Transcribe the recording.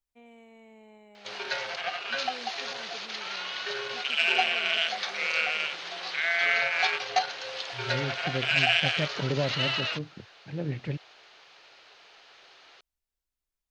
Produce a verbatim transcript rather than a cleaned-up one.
भाई उसकी बैटरी इसका क्या थोड़ी बात है, तो मतलब लिटरली